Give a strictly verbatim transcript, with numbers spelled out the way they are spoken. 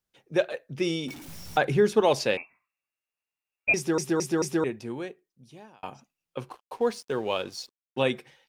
The the uh, here's what I'll say. Is there is there is there is there to do it? Yeah, of c course there was. Like